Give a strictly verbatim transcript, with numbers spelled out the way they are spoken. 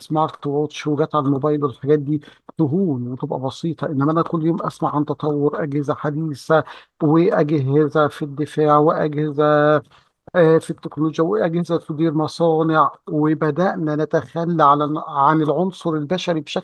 سمارت ووتش وجت على الموبايل والحاجات دي تهون وتبقى بسيطة، إنما أنا كل يوم أسمع عن تطور أجهزة حديثة وأجهزة في الدفاع وأجهزة آه، في التكنولوجيا وأجهزة تدير مصانع، وبدأنا نتخلى على عن العنصر البشري بشكل